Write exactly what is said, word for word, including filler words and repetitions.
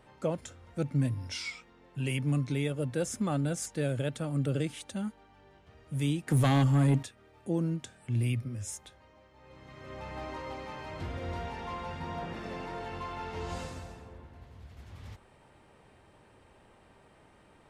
Gott wird Mensch. Leben und Lehre des Mannes, der Retter und Richter, Weg, Wahrheit und Leben ist.